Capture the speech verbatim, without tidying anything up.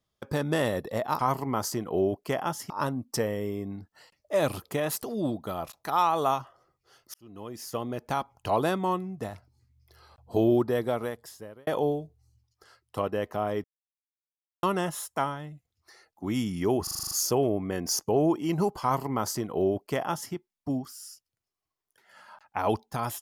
per med e armasin oke as antein, erkest ugar kala, sunoisome tap tolemonde, hodega rexereo, todekai honestai, guios somen spo in hup armasin oke as hippus, autas